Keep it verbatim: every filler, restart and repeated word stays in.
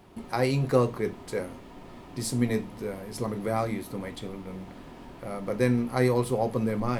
I inculcate uh, disseminate uh, Islamic values to my children, uh, but then I also open their mind